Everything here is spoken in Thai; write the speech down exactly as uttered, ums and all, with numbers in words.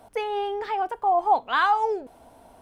จริงใครเขาจะโกหกเล่า